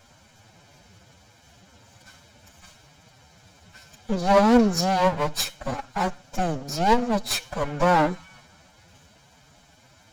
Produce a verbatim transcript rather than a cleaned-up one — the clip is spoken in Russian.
Я девочка, а ты девочка, да?